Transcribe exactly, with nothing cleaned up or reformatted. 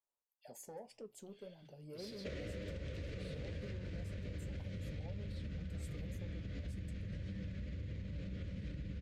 Er forschte zudem an der Yale University, der University of California und der Stanford University.